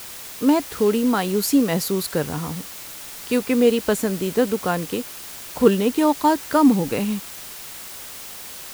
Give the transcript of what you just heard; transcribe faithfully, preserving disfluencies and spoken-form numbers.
मैं थोड़ी मायूसी महसूस कर रहा हूँ क्योंकि मेरी पसंदीदा दुकान के खुलने के औकात कम हो गए हैं।